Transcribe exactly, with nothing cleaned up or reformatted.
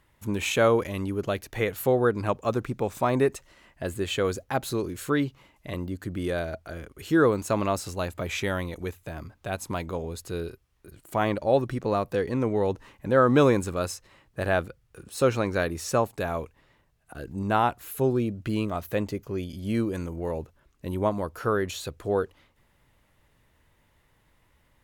from the show and you would like to pay it forward and help other people find it, as this show is absolutely free and you could be a, a hero in someone else's life by sharing it with them. That's my goal, is to find all the people out there in the world, and there are millions of us, that have social anxiety, self-doubt, uh, not fully being authentically you in the world, and you want more courage, support,